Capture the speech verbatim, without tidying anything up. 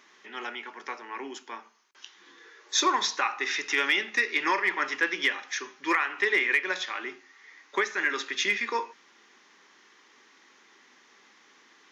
E non l'ha mica portata una ruspa? Sono state effettivamente enormi quantità di ghiaccio durante le ere glaciali. Questa nello specifico